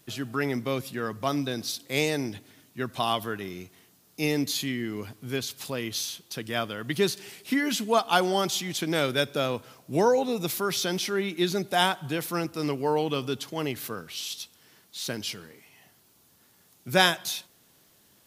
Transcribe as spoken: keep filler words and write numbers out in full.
is you're bringing both your abundance and your poverty into this place together. Because here's what I want you to know, that the world of the first century isn't that different than the world of the twenty-first century. That